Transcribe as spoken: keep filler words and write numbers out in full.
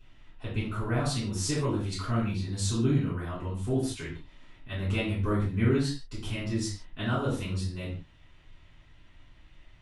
had been carousing with several of his cronies in a saloon around on fourth street, and the gang had broken mirrors, decanters, and other things in their